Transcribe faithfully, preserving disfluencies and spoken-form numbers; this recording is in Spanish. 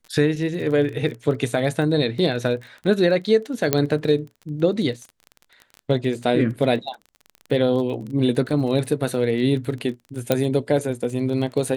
Sí, sí, sí, pues, eh, porque está gastando energía. O sea, uno estuviera quieto, se aguanta tres, dos días, porque está Sí, por allá. Pero le toca moverse para sobrevivir, porque está haciendo casa, está haciendo una cosa